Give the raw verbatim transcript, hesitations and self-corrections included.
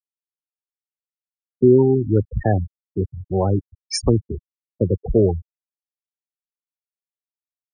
Fill your path with bright trinkets for the poor.